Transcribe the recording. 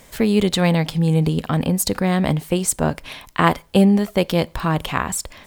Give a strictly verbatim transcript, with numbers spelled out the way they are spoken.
for you to join our community on Instagram and Facebook at In the Thicket Podcast.